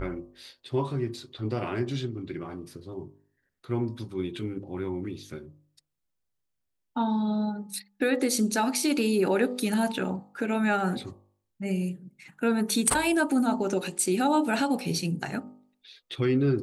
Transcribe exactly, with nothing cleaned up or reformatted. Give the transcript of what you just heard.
약간 정확하게 저- 전달 안 해주신 분들이 많이 있어서 그런 부분이 좀 어려움이 있어요. 아, 그럴 때 진짜 확실히 어렵긴 하죠. 그러면, 그쵸? 네. 그러면 디자이너분하고도 같이 협업을 하고 계신가요? 저희는